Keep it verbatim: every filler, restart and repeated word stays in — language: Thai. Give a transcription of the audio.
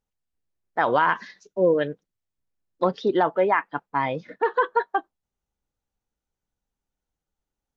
แต่ว่าโอ้โอคิดเราก็อยากกลับไป